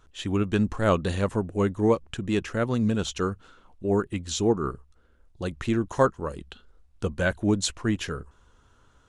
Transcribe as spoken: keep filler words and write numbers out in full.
She would have been proud to have her boy grow up to be a traveling minister or exhorter, like Peter Cartwright, the backwoods preacher.